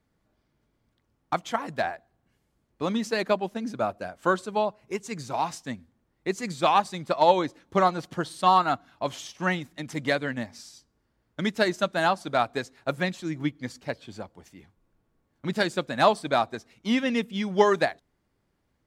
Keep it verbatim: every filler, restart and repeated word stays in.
I've tried that. But let me say a couple things about that. First of all, it's exhausting. It's exhausting to always put on this persona of strength and togetherness. Let me tell you something else about this. Eventually, weakness catches up with you. Let me tell you something else about this. Even if you were that,